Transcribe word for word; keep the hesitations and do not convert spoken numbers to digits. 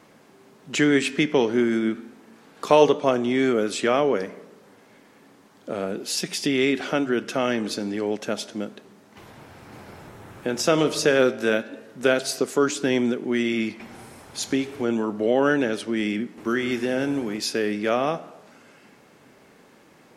Jewish people who called upon you as Yahweh uh, sixty-eight hundred times in the Old Testament. And some have said that that's the first name that we speak when we're born. As we breathe in, we say Yah.